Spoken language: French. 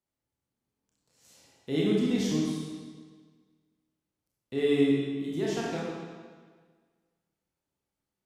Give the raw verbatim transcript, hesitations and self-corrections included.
Et il nous dit des choses. Et il dit à chacun,